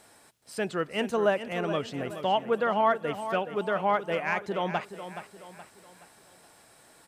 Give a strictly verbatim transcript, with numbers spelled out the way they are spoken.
Center of intellect and emotion. They thought with their heart, they felt with their heart, they acted on behalf.